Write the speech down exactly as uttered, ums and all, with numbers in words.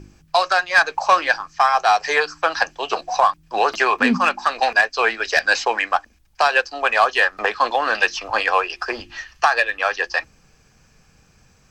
澳大利亚的矿也很发达，它也分很多种矿，我就煤矿的矿工来做一个简单说明吧。大家通过了解煤矿工人的情况以后，也可以大概的了解整